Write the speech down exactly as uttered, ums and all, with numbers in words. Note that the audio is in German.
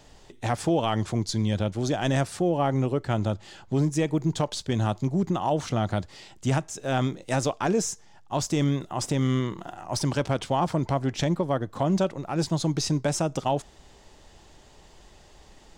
hervorragend funktioniert hat, wo sie eine hervorragende Rückhand hat, wo sie einen sehr guten Topspin hat, einen guten Aufschlag hat. Die hat ähm, ja so alles aus dem, aus dem, aus dem Repertoire von Pawlutschenkova gekontert und alles noch so ein bisschen besser drauf.